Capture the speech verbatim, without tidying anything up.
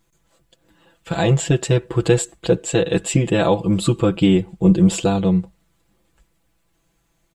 Vereinzelte Podestplätze erzielte er auch im Super-G und im Slalom.